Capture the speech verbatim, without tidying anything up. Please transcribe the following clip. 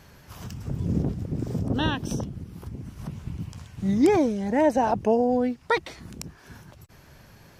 Max. Yeah, there's our boy. Break.